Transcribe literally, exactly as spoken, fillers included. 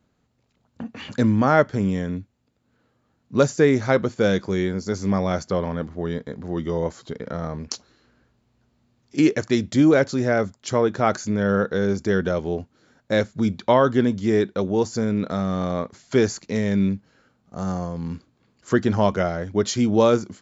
in my opinion, let's say hypothetically, and this is my last thought on it before you, before we go off. To, um, if they do actually have Charlie Cox in there as Daredevil, if we are gonna get a Wilson uh, Fisk in um, freaking Hawkeye, which he was